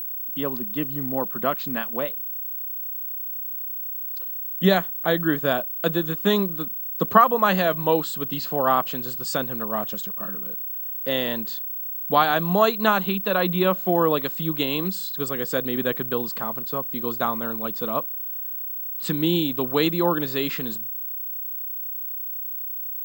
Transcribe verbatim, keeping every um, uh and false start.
be able to give you more production that way. Yeah, I agree with that. Uh, the, the thing, the, the problem I have most with these four options is the send him to Rochester part of it. And why I might not hate that idea for like a few games, because like I said, maybe that could build his confidence up if he goes down there and lights it up. To me, the way the organization is